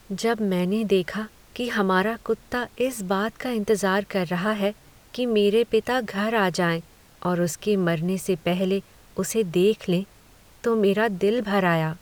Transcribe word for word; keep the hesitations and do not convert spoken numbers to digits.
जब मैंने देखा कि हमारा कुत्ता इस बात का इंतजार कर रहा है कि मेरे पिता घर आ जाएँ और उसके मरने से पहले उसे देख लें तो मेरा दिल भर आया।